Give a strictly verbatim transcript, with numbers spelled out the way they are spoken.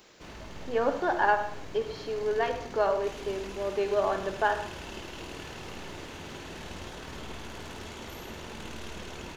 He also asked if she would like to go out with him while they were on the bus.